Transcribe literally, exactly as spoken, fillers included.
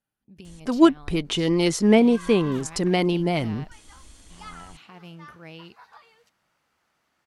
The wood pigeon is many things to many men. Uh, having great